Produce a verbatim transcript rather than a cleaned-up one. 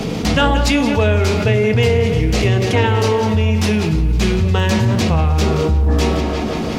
Don't you worry, baby, you can count on me to do my part.